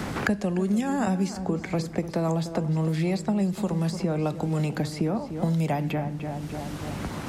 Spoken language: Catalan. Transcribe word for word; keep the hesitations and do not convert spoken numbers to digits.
Catalunya ha viscut respecte de les tecnologies de la informació i la comunicació un miratge.